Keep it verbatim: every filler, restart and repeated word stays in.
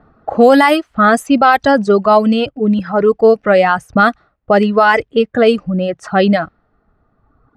खोलाई फाँसीबाट जोगाउने उनीहरूको प्रयासमा परिवार एक्लै हुने छैन।